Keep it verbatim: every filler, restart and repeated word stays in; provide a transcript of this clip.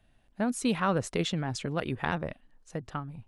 "I don't see how the station master let you have it," said Tommy.